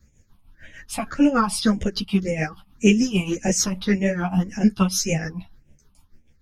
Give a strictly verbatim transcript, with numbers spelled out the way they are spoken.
Sa coloration particulière est liée à sa teneur en anthocyanes.